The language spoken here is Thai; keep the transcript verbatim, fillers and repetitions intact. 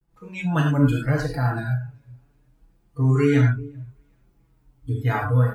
พรุ่งนี้มันวันหยุดราชการนะครับรู้หรือยังหยุดยาวด้วย